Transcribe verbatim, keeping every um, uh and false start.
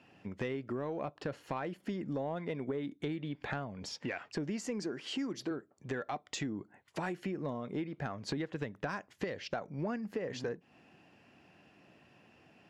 They grow up to five feet long and weigh eighty pounds. Yeah. So these things are huge. They're they're up to five feet long, eighty pounds. So you have to think that fish, that one fish that